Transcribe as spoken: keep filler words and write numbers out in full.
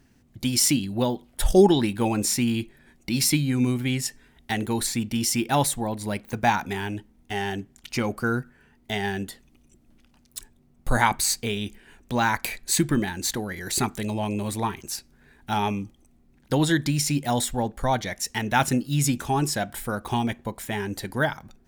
D C will totally go and see D C U movies and go see D C Elseworlds like The Batman and Joker and perhaps a Black Superman story or something along those lines. Um, those are D C Elseworld projects, and that's an easy concept for a comic book fan to grab.